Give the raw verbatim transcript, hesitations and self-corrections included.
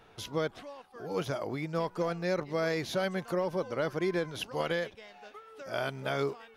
But what was that? A wee knock on there by Simon Crawford. The referee didn't spot it. And now